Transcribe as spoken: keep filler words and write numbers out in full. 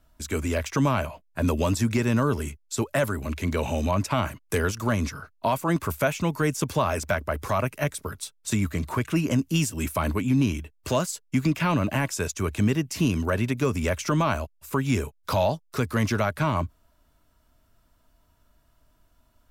go the extra mile, and the ones who get in early so everyone can go home on time. There's Grainger, offering professional-grade supplies backed by product experts so you can quickly and easily find what you need. Plus, you can count on access to a committed team ready to go the extra mile for you. Call, click Grainger dot com.